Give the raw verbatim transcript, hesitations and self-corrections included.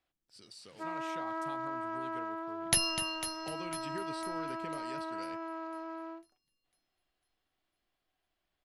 So, so it's not a shock. Tom Herman's really good at recruiting. Although, did you hear the story that came out yesterday?